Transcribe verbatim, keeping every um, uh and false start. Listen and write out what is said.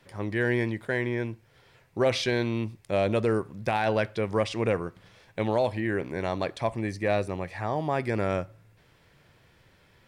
Hungarian, Ukrainian, Russian, uh, another dialect of Russian, whatever. And we're all here, and, and I'm like talking to these guys, and I'm like, how am I gonna